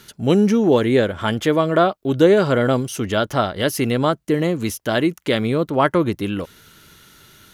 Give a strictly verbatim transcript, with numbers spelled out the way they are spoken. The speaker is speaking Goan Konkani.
मंजू वॉरियर हांचे वांगडा उदयहरणम सुजाथा ह्या सिनेमांत तिणें विस्तारीत कॅमियोंत वांटो घेतिल्लो.